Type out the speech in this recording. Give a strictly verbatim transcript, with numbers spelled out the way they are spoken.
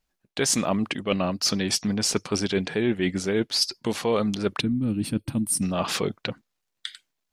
Dessen Amt übernahm zunächst Ministerpräsident Hellwege selbst, bevor im September Richard Tantzen nachfolgte.